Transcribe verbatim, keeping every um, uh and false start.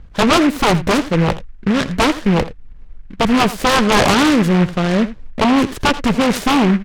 I wouldn't say definite, not definite, but he has several irons in the fire, and we expect to hear soon.